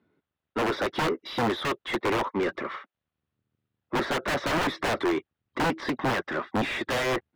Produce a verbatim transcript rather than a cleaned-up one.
на высоте семисот четырёх метров. Высота самой статуи тридцать метров, не считая